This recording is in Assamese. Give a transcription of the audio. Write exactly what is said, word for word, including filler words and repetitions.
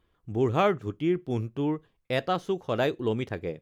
বুঢ়াৰ ধুতিৰ পোন্ধটোৰ এটা চুক সদায় ওলমি থাকে